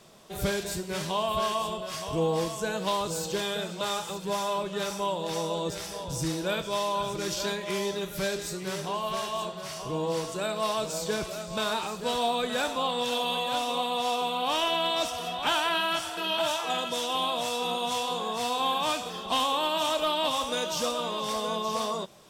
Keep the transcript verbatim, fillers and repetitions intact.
فتنه ها روزه هاست که مأوای ماست، زیر بارش این فتنه ها روزه هاست که مأوای ماست. امن و امان آرام جان